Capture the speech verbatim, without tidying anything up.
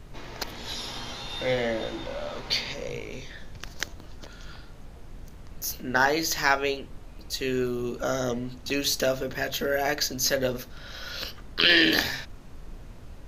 And okay, it's nice having to um, do stuff in Petrorax instead of